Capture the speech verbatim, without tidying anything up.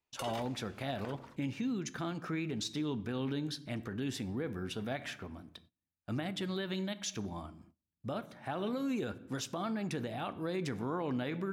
hogs, or cattle in huge concrete and steel buildings and producing rivers of excrement. Imagine living next to one. But, hallelujah, responding to the outrage of rural neighbors